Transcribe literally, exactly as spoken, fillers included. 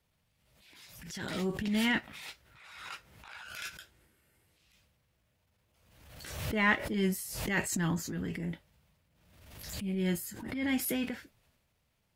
So open it. That is, that smells really good. It is, what did I say? The